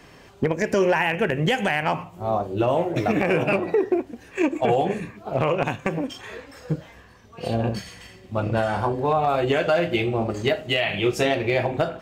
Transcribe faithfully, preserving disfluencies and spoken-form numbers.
Nhưng mà cái tương lai anh có định vác vàng không? Rồi, lố ổn. À. Mình à, không có giới tới chuyện mà mình dắt vàng vô xe này kia, không thích.